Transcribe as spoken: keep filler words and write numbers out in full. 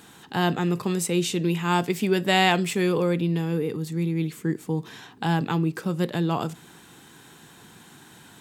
um, and the conversation we have. If you were there, I'm sure you already know it was really, really fruitful, um, and we covered a lot of